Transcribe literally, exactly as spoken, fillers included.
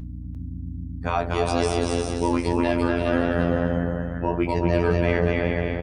God gives us what we can never, what we can never bear.